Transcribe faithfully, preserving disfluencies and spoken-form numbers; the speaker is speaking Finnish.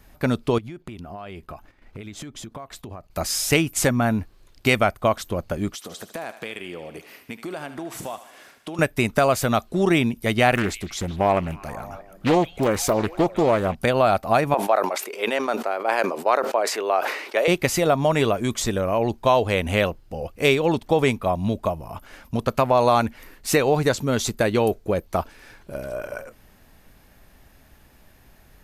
Nyt tuo Jypin aika, eli syksy kaksituhattaseitsemän, kevät kaksituhattayksitoista, tämä periodi, niin kyllähän Duffa tunnettiin tällaisena kurin ja järjestyksen valmentajana. Joukkueessa oli koko ajan pelaajat aivan varmasti enemmän tai vähemmän varpaisillaan, ja eikä siellä monilla yksilöillä ollut kauhean helppoa. Ei ollut kovinkaan mukavaa, mutta tavallaan se ohjasi myös sitä joukkuetta. Öö,